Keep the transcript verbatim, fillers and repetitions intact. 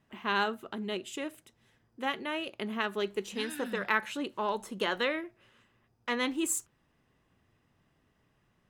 have a night shift that night and have, like, the chance that they're actually all together. And then he's...